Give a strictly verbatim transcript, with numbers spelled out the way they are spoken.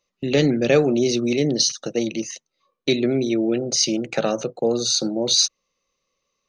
Llan mraw n yizwilen s teqbaylit: ilem, yiwen, sin, kraḍ, kuẓ, semmus.